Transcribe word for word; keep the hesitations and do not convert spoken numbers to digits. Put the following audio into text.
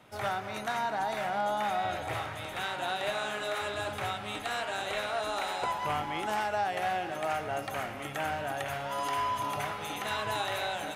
સ્વામિનારાયણ સ્વામિનારાયણ વાલા સ્વામિનારાયણ સ્વામિનારાયણ વાલા સ્વામિનારાયણ.